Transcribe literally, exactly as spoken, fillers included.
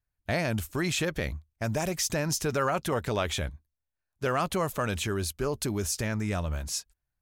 And free shipping, and that extends to their outdoor collection. Their outdoor furniture is built to withstand the elements,